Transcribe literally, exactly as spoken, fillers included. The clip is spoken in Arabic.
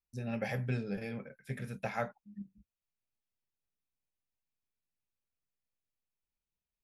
زي انا بحب ال- فكره التحكم.